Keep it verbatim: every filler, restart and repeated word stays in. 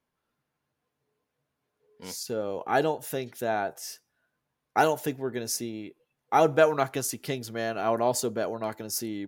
Mm. So I don't think that I don't think we're going to see. I would bet we're not going to see Kingsman. I would also bet we're not going to see